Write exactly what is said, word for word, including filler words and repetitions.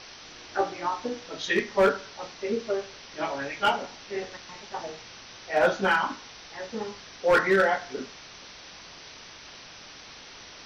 of the office of City Clerk of City Clerk in Atlantic Valley, in Atlantic Valley, as now, as now, or hereafter,